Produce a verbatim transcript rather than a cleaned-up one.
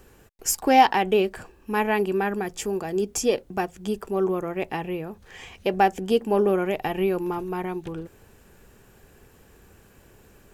Square adek mar rangi mar machunga nitie bath gik moluorore ariyo e bath gik moluorore ariyo ma marambulu.